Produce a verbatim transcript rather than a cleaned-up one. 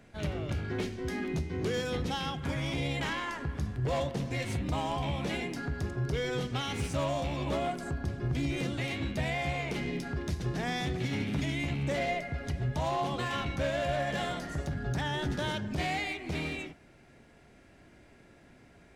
Well, now when I woke this morning, well, my soul was feeling bad, and he lifted all my burdens, and that made me